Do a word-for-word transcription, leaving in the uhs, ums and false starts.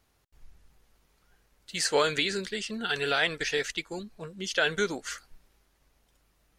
Dies war im Wesentlichen eine Laienbeschäftigung und nicht ein Beruf.